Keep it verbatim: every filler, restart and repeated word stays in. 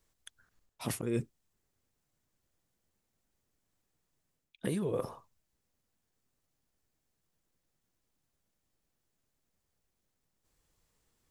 حرفيا. ايوه.